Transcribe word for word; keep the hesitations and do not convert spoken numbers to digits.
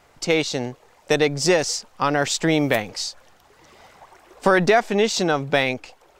vegetation that exists on our stream banks. For a definition of bank,